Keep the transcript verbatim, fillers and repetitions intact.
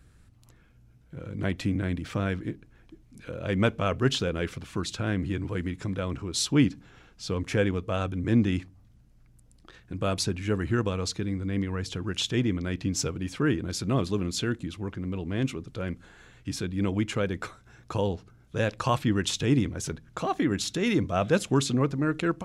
uh, nineteen ninety-five. It, uh, I met Bob Rich that night for the first time. He invited me to come down to his suite. So I'm chatting with Bob and Mindy. And Bob said, did you ever hear about us getting the naming rights to Rich Stadium in nineteen seventy-three? And I said, no, I was living in Syracuse, working in middle management at the time. He said, you know, we tried to c- call that Coffee Rich Stadium. I said, Coffee Rich Stadium, Bob? That's worse than North America